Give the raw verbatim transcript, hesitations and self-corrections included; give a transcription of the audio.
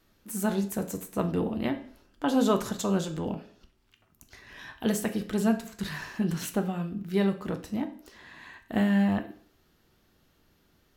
Co za różnica, co to tam było, nie? Ważne, że odhaczone, że było. Ale z takich prezentów, które dostawałam wielokrotnie, e,